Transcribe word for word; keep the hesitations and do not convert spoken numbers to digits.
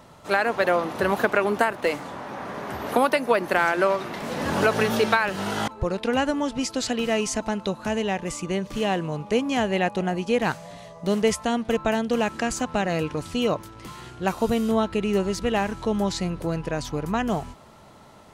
Claro, pero tenemos que preguntarte, ¿cómo te encuentras? Lo, lo principal. Por otro lado, hemos visto salir a Isa Pantoja de la residencia almonteña de La Tonadillera, donde están preparando la casa para el rocío. La joven no ha querido desvelar cómo se encuentra su hermano.